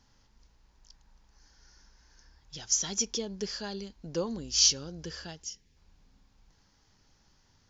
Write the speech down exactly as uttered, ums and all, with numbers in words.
я в садике отдыхали дома еще отдыхать